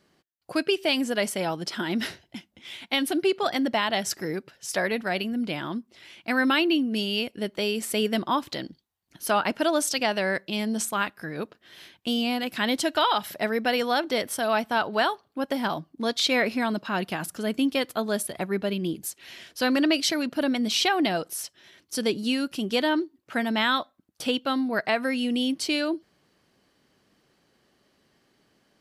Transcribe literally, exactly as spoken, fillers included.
Quippy things that I say all the time. And some people in the Badass group started writing them down and reminding me that they say them often. So I put a list together in the Slack group and it kind of took off. Everybody loved it. So I thought, well, what the hell? Let's share it here on the podcast because I think it's a list that everybody needs. So I'm going to make sure we put them in the show notes so that you can get them, print them out, tape them wherever you need to.